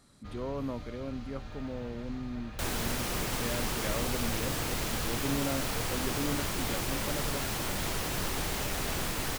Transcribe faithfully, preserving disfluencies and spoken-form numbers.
Yo no creo en Dios como un, como un que sea el creador del universo. Yo tengo una, o sea, yo tengo una explicación para todo.